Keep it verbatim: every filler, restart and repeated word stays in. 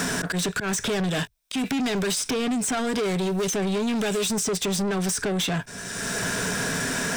workers across Canada. C U P E members stand in solidarity with our union brothers and sisters in Nova Scotia.